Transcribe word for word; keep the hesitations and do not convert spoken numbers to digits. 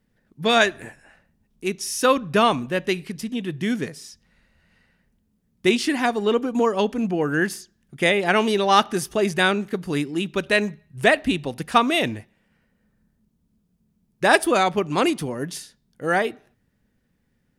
But it's so dumb that they continue to do this. They should have a little bit more open borders, okay? I don't mean to lock this place down completely, but then vet people to come in. That's what I'll put money towards, all right?